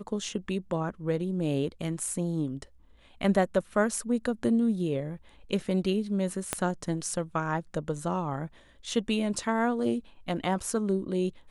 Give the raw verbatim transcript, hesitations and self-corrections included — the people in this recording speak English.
articles should be bought ready-made and seamed, and that the first week of the new year, if indeed Missus Sutton survived the bazaar, should be entirely and absolutely